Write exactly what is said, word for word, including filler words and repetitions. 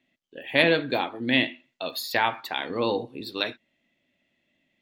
The head of government of South Tyrol is elected.